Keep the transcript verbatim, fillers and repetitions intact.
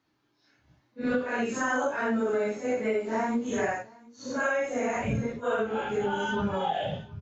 localizado al noroeste de la entidad. Su cabecera es el pueblo del mismo nombre.